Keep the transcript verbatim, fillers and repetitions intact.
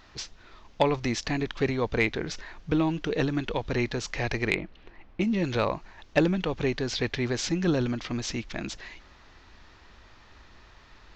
All of these standard query operators belong to element operators category. In general, element operators retrieve a single element from a sequence.